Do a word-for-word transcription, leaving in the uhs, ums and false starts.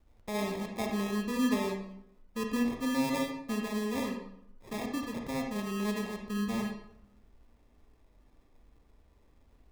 Edmund Bloomberg, witnessed the murder and then left. The essence of the murder has been done.